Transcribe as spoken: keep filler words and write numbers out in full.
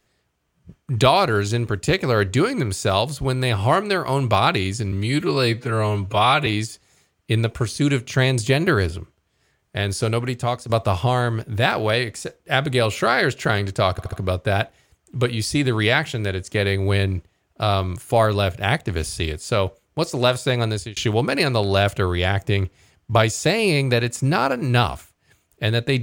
daughters in particular are doing themselves when they harm their own bodies and mutilate their own bodies in the pursuit of transgenderism. And so nobody talks about the harm that way, except Abigail Shrier's trying to talk about that. But you see the reaction that it's getting when um, far left activists see it. So what's the left saying on this issue? Well, many on the left are reacting by saying that it's not enough and that they